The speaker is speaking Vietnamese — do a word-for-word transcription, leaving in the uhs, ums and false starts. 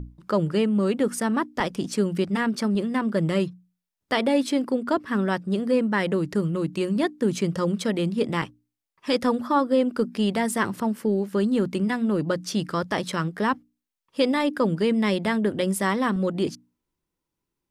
cổng game mới được ra mắt tại thị trường Việt Nam trong những năm gần đây. Tại đây chuyên cung cấp hàng loạt những game bài đổi thưởng nổi tiếng nhất từ truyền thống cho đến hiện đại. Hệ thống kho game cực kỳ đa dạng phong phú với nhiều tính năng nổi bật chỉ có tại Choáng Club. Hiện nay cổng game này đang được đánh giá là một địa